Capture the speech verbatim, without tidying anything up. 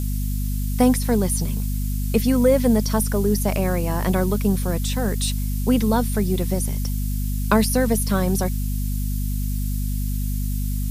Thanks for listening. If you live in the Tuscaloosa area and are looking for a church, we'd love for you to visit. Our service times are